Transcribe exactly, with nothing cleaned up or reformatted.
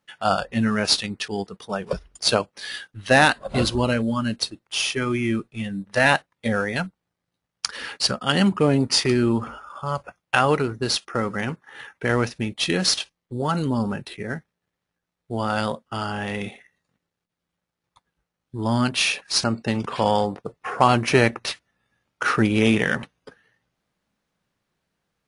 uh, interesting tool to play with. So that is what I wanted to show you in that area. So I am going to hop out of this program. Bear with me just one moment here while I launch something called the Project Creator.